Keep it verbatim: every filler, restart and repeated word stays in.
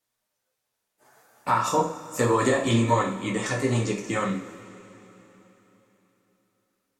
Ajo, cebolla y limón y déjate la inyección.